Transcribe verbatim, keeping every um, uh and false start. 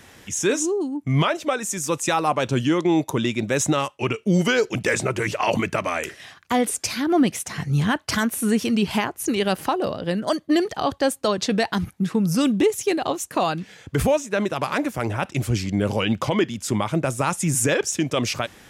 Ist es? Uh. Manchmal ist die Sozialarbeiter Jürgen, Kollegin Wessner oder Uwe und der ist natürlich auch mit dabei. Als Thermomix Tanja tanzt sie sich in die Herzen ihrer Followerin und nimmt auch das deutsche Beamtentum so ein bisschen aufs Korn. Bevor sie damit aber angefangen hat, in verschiedene Rollen Comedy zu machen, da saß sie selbst hinterm Schreibtisch.